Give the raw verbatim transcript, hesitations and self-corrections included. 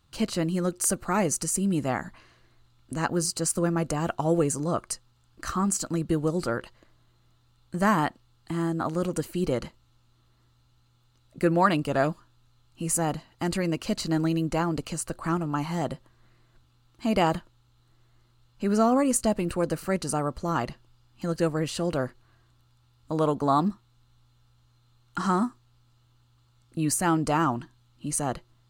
kitchen, he looked surprised to see me there. That was just the way my dad always looked, constantly bewildered. That, and a little defeated. "Good morning, kiddo," he said, entering the kitchen and leaning down to kiss the crown of my head. "Hey, Dad." He was already stepping toward the fridge as I replied. He looked over his shoulder. "A little glum?" "Huh?" "You sound down," he said.